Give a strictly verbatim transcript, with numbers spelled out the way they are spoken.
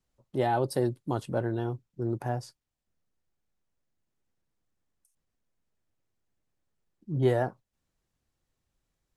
Yeah, I would say it's much better now than the past. Yeah.